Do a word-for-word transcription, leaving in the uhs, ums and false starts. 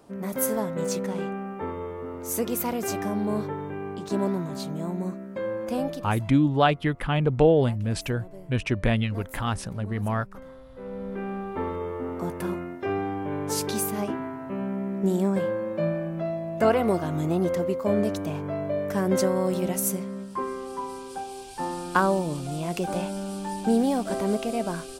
夏は短い。過ぎ去る時間も生き物の寿命も天気。I do like your kind of bowling, mister, Mister Benyon would constantly remark. 音、色彩、匂い、どれもが胸に飛び込んできて感情を揺らす。青を見上げて耳を傾ければ